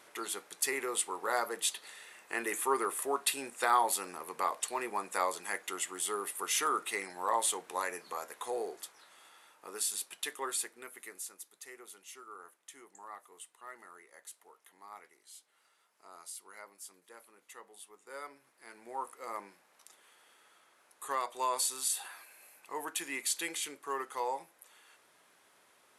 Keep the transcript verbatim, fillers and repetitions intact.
hectares of potatoes were ravaged, and a further fourteen thousand of about twenty-one thousand hectares reserved for sugarcane were also blighted by the cold. Uh, this is particularly significant since potatoes and sugar are two of Morocco's primary export commodities. Uh, so we're having some definite troubles with them, and more um, crop losses. Over to the extinction protocol.